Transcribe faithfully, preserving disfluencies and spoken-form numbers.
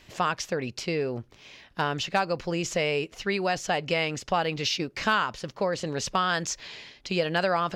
Fox thirty-two. Um, Chicago police say three West Side gangs plotting to shoot cops, of course, in response to yet another officer